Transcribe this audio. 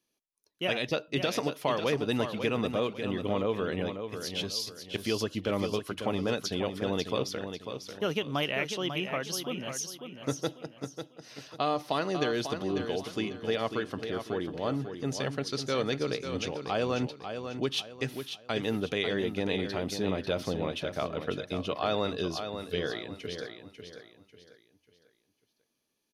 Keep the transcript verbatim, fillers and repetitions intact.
Yeah, like it, do, it yeah, doesn't it look far doesn't away, look but then like you away, get on the boat and you're going over, and you're like, over it's and just, over, it feels like you've been on the boat for twenty minutes and you don't feel any closer. Any closer. Yeah, like it might actually be hard to swim this. uh, finally, there is the Blue and Gold Fleet. They operate from Pier forty-one in San Francisco, and they go to Angel Island, which if I'm in the Bay Area again anytime soon, I definitely want to check out. I've heard that Angel Island is very interesting.